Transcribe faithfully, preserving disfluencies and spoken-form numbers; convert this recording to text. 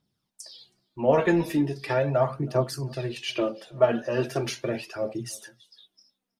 Morgen findet kein Nachmittagsunterricht statt, weil Elternsprechtag ist.